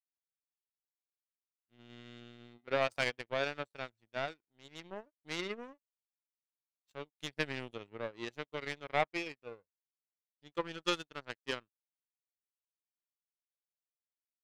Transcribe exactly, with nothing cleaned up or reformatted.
Mm, bro, hasta que te cuadren los trams y tal, mínimo, mínimo, son quince minutos, bro. Y eso corriendo rápido y todo. cinco minutos de transacción.